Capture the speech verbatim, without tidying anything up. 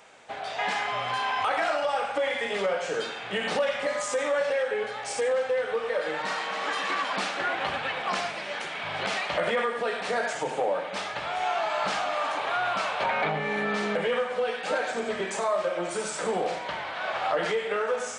I got a lot of faith in you, Etcher. You play, stay right there, dude. Stay right there and look at me. Have you ever played catch before? Have you ever played catch with a guitar that was this cool? Are you getting nervous?